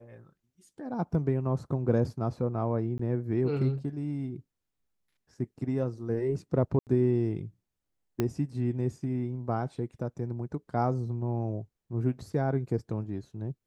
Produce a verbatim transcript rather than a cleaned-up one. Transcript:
É, esperar também o nosso Congresso Nacional aí, né? Ver o que Uhum. que ele se cria as leis para poder decidir nesse embate aí que está tendo muito casos no, no judiciário em questão disso, né?